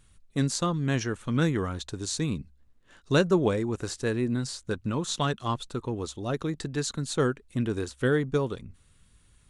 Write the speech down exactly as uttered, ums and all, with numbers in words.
in some measure familiarized to the scene, led the way with a steadiness that no slight obstacle was likely to disconcert into this very building.